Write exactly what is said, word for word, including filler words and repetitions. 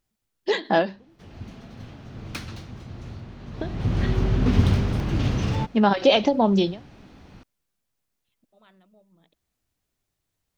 Ừ. Nhưng mà hồi trước em thích môn gì nhất? Môn Anh là môn mà